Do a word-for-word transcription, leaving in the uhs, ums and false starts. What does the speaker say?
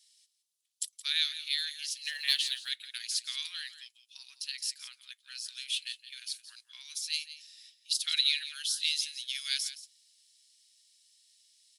Bio here, he's an internationally recognized scholar in global politics, conflict resolution, and U S foreign policy. He's taught at universities in the U S